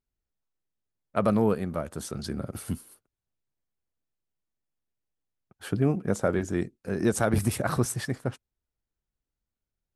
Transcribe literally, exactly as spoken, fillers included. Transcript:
Aber nur im weitesten Sinne. Entschuldigung, jetzt habe ich Sie, äh, jetzt habe ich dich akustisch nicht verstanden.